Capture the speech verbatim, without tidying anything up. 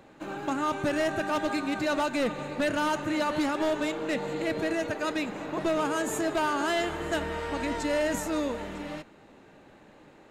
මහා පෙරේතකමකින් හිටියා වගේ මේ රාත්‍රිය අපි හැමෝම ඉන්නේ ඒ පෙරේතකමින් ඔබ වහන්සේව අහන්න මගේ ජේසු